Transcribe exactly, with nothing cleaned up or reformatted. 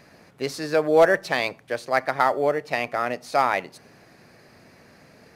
This is a water tank, just like a hot water tank on its side. It's